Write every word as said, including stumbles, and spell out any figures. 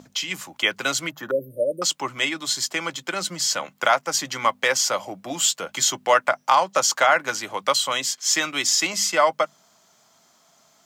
ativo que é transmitido às rodas por meio do sistema de transmissão. Trata-se de uma peça robusta que suporta altas cargas e rotações, sendo essencial para